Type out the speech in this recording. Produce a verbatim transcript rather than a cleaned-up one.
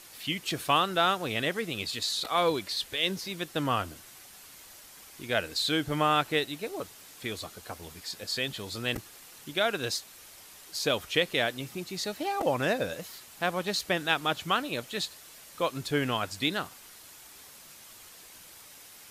future fund, aren't we? And everything is just so expensive at the moment. You go to the supermarket, you get what feels like a couple of essentials, and then you go to this self-checkout and you think to yourself, how on earth have I just spent that much money? I've just gotten two nights' dinner.